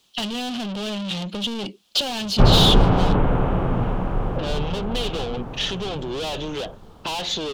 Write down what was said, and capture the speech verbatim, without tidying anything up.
反正很多人还都是照样去吃嘛。呃，那那种吃中毒的，就是他是